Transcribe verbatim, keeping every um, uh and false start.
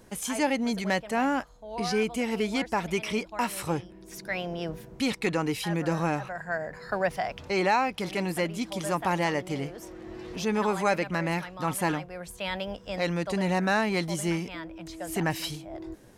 À six heures trente du matin, j'ai été réveillée par des cris affreux. Pire que dans des films d'horreur. Et là, quelqu'un nous a dit qu'ils en parlaient à la télé. Je me revois avec ma mère dans le salon. Elle me tenait la main et elle disait « C'est ma fille ».